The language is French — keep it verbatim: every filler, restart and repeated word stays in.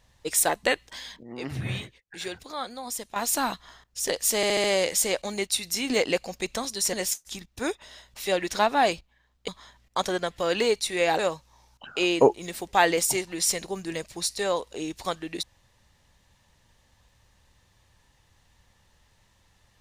avec sa tête, et puis je le prends. Non, c'est pas ça. C'est, c'est, c'est, on étudie les, les compétences de celle est-ce qu'il peut faire le travail. En train d'en parler, tu es à l'heure. Et Oh, il ne faut pas laisser le syndrome de l'imposteur et prendre le dessus.